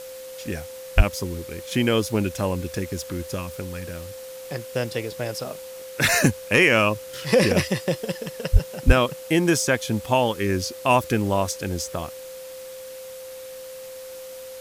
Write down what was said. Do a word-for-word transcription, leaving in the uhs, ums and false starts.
Yeah, absolutely. She knows when to tell him to take his boots off and lay down. And then take his pants off. Hey-o. Yeah. Now, in this section, Paul is often lost in his thought.